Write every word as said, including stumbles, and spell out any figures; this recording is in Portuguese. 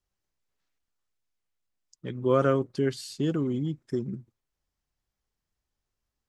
Agora o terceiro item.